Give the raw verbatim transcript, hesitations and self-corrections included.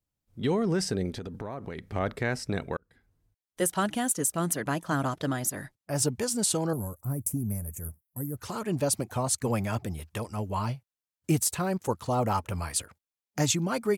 You're listening to the Broadway Podcast Network. This podcast is sponsored by Cloud Optimizer. As a business owner or I T manager, are your cloud investment costs going up and you don't know why? It's time for Cloud Optimizer. As you migrate